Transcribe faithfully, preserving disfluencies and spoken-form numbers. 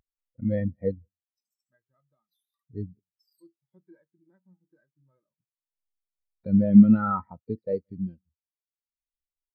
تمام حلو. ماشي هبدأ أنا. ابدأ. بص حط لعيب في دماغك وأنا هحط لعيب في دماغي الأول. تمام أنا حطيت لعيب في دماغي.